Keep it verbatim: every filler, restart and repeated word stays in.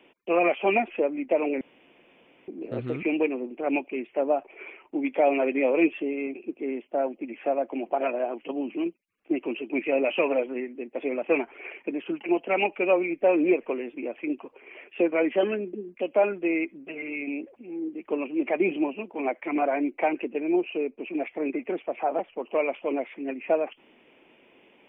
todas las zonas se habilitaron, el, a excepción, uh-huh. bueno, de un tramo que estaba ubicado en la avenida Orense, que está utilizada como parada de autobús, ¿no?, en consecuencia de las obras de, del paseo de la zona. En ese último tramo quedó habilitado el miércoles, día cinco. Se realizaron un total de, de, de con los mecanismos, ¿no?, con la cámara M C A N que tenemos, eh, pues unas treinta y tres pasadas por todas las zonas señalizadas